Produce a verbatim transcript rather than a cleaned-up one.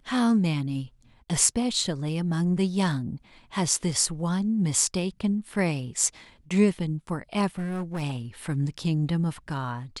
How many, especially among the young, has this one mistaken phrase driven forever away from the kingdom of God?